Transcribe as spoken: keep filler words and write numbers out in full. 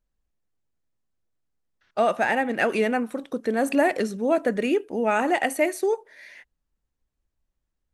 اه، فانا من أو... يعني انا المفروض كنت نازله اسبوع تدريب وعلى اساسه